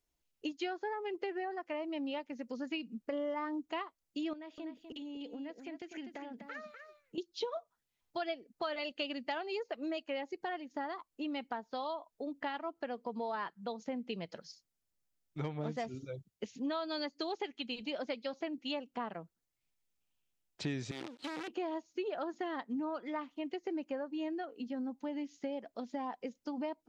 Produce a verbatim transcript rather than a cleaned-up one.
Y yo solamente veo la cara de mi amiga que se puso así blanca y una gente, y unas gentes gritaron, ¡ah! Y yo, por el, por el que gritaron ellos, me quedé así paralizada y me pasó un carro, pero como a dos centímetros. No O sea, manches. es- es- no, no, no, estuvo cerquitito, o sea, yo sentí el carro. Sí, sí. Yo me quedé así, o sea, no, la gente se me quedó viendo y yo no puede ser, o sea, estuve a